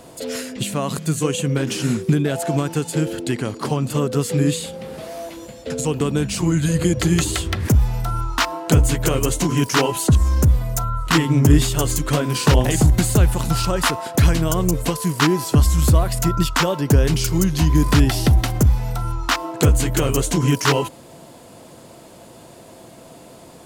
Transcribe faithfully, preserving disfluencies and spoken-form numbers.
Ich verachte solche Menschen. Nen ernst gemeinter Tipp, Digga, konter das nicht, sondern entschuldige dich. Ganz egal, was du hier droppst, gegen mich hast du keine Chance. Ey, du bist einfach nur scheiße, keine Ahnung, was du willst. Was du sagst, geht nicht klar, Digga, entschuldige dich. Ganz egal, was du hier droppst.